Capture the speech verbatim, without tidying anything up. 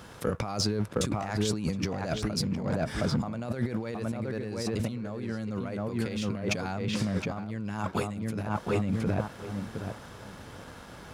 for a positive, for to a positive, actually enjoy that actually present enjoy moment. That present um, another good way to um, think of it is if you know you're in the right vocation or job, um, you're not waiting for that. Waiting for that. Waiting for that.